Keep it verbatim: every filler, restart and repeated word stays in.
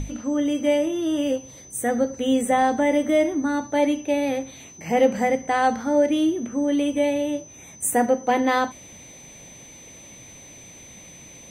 भूल गए सब पिज्जा बर्गर माँ पर के घर भरता भौरी भूल गए सब पना